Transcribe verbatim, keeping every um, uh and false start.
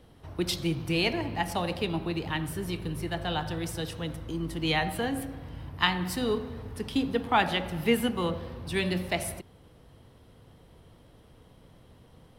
which they did. That's how they came up with the answers. You can see that a lot of research went into the answers. And two, to keep the project visible during the festival.